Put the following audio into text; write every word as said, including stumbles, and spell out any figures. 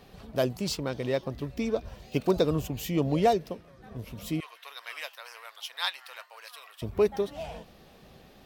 de altísima calidad constructiva, que cuenta con un subsidio muy alto, un subsidio que otorga Melgar a través del gobierno nacional y toda la población con los impuestos.